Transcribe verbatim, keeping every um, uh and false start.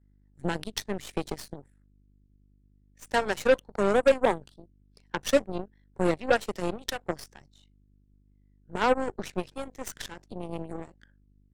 w magicznym świecie snów. Stał na środku kolorowej łąki, a przed nim pojawiła się tajemnicza postać. Mały, uśmiechnięty skrzat imieniem Julek.